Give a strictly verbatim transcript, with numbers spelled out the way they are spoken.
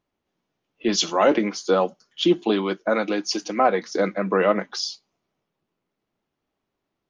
His writings dealt chiefly with annelid systematics and embryonics.